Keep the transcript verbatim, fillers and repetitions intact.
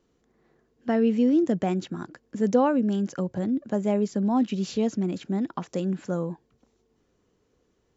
by reviewing the benchmark the door remains open but there is a more judicious management of the inflow